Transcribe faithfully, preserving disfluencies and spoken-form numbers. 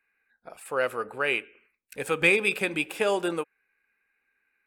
uh, forever great. If a baby can be killed in the